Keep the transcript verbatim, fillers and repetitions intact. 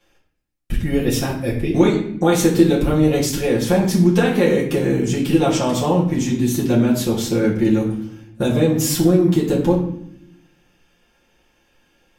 plus récent E P. Oui, oui, c'était le premier extrait. Ça fait un petit bout de temps que, que j'ai écrit la chanson, puis j'ai décidé de la mettre sur ce E P-là. Il y avait un petit swing qui était pas